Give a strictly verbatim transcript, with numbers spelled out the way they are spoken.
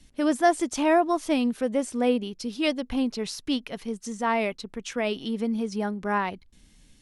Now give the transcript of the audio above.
It was thus a terrible thing for this lady to hear the painter speak of his desire to portray even his young bride.